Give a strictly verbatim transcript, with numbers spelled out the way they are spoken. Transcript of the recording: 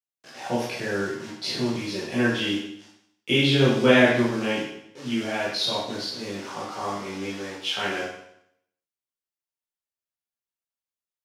healthcare, utilities, and energy. Asia lagged overnight. You had softness in Hong Kong and mainland China.